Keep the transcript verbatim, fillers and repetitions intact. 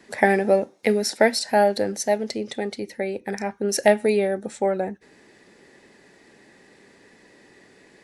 Carnival. It was first held in seventeen twenty-three and happens every year before Lent.